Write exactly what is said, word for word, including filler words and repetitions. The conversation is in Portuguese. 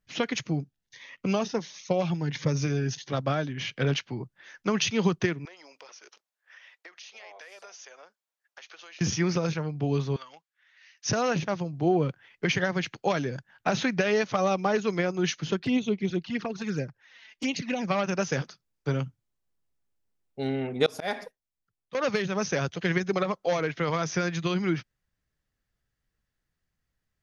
Só que, tipo, a nossa forma de fazer esses trabalhos era, tipo, não tinha roteiro nenhum, parceiro. Eu tinha a ideia da cena, as pessoas diziam se elas achavam boas ou não. Se elas achavam boa, eu chegava, tipo, olha, a sua ideia é falar mais ou menos tipo, isso aqui, isso aqui, isso aqui, fala o que você quiser. E a gente gravava até dar certo, entendeu? Hum, deu certo? Toda vez dava certo, só que às vezes demorava horas pra gravar uma cena de dois minutos.